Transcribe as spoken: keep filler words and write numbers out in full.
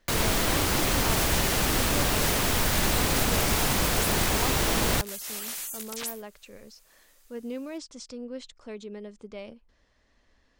among our lecturers, with numerous distinguished clergymen of the day.